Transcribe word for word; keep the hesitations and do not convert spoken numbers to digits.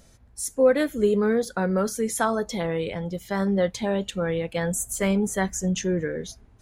Sportive lemurs are mostly solitary and defend their territory against same-sex intruders.